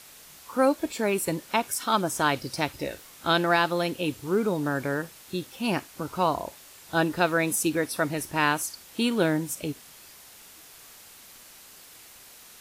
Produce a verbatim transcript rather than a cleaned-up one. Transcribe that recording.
Crowe portrays an ex-homicide detective, unraveling a brutal murder he can't recall. Uncovering secrets from his past, he learns a